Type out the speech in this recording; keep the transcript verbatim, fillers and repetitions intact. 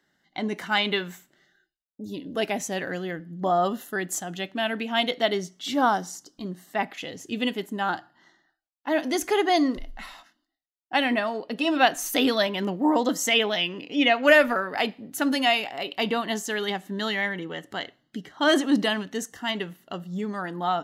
and the kind of, like I said earlier, love for its subject matter behind it that is just infectious. Even if it's not, I don't, this could have been, I don't know, a game about sailing and the world of sailing, you know, whatever. I something I, I, I don't necessarily have familiarity with, but because it was done with this kind of, of humor and love,